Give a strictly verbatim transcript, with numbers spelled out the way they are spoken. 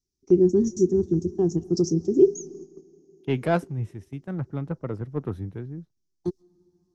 ¿Qué gas necesitan las plantas para hacer fotosíntesis? ¿Qué gas necesitan las plantas para hacer fotosíntesis?